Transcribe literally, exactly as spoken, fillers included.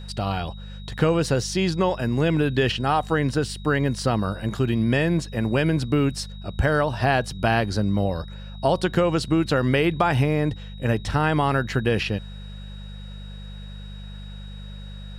style. Tecovas has seasonal and limited edition offerings this spring and summer, including men's and women's boots, apparel, hats, bags, and more. All Tecovas boots are made by hand in a time-honored tradition.